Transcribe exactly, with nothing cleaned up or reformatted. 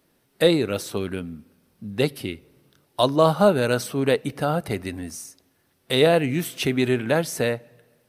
Ey Resulüm, de ki, Allah'a ve Resul'e itaat ediniz. Eğer yüz çevirirlerse,